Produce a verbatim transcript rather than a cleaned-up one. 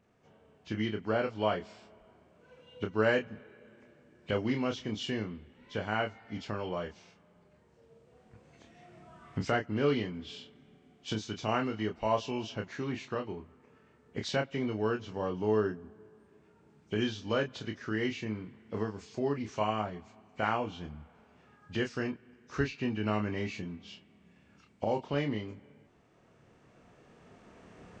to be the bread of life, the bread that we must consume to have eternal life. In fact, millions since the time of the apostles have truly struggled, accepting the words of our Lord that has led to the creation of over forty-five thousand different Christian denominations, all claiming